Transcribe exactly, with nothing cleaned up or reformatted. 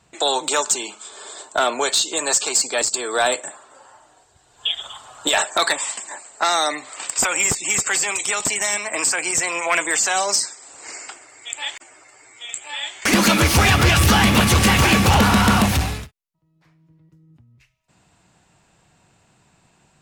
people guilty, um, which in this case you guys do, right? Yeah, okay. Um, so he's he's presumed guilty then, and so he's in one of your cells? You can be free and be a slave, but you can't be both!